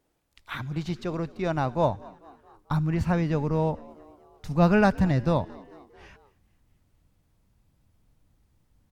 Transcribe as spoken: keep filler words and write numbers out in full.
아무리 지적으로 뛰어나고 아무리 사회적으로 두각을 나타내도